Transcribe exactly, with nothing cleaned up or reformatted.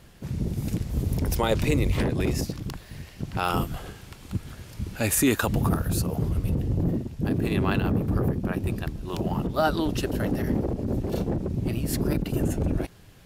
It's my opinion here, at least. Um, I see a couple cars, so I mean, my opinion might not be perfect, but I think I'm a little on. A lot of little chips right there, and he scraped against something right.